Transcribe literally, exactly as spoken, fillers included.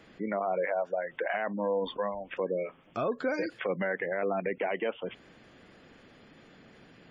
You know how they have like the Admiral's room for the okay for American Airlines. They got, I guess, like,